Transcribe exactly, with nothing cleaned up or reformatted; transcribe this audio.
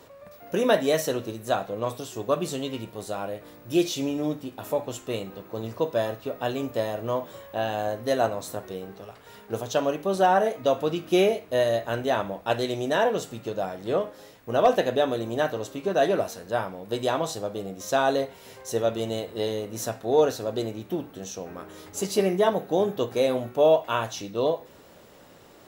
Prima di essere utilizzato il nostro sugo ha bisogno di riposare dieci minuti a fuoco spento con il coperchio all'interno eh, della nostra pentola. Lo facciamo riposare, dopodiché eh, andiamo ad eliminare lo spicchio d'aglio. Una volta che abbiamo eliminato lo spicchio d'aglio lo assaggiamo, vediamo se va bene di sale, se va bene eh, di sapore, se va bene di tutto, insomma. Se ci rendiamo conto che è un po' acido,